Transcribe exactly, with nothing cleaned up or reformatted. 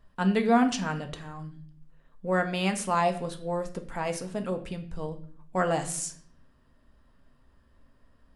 Underground Chinatown, where a man's life was worth the price of an opium pill or less.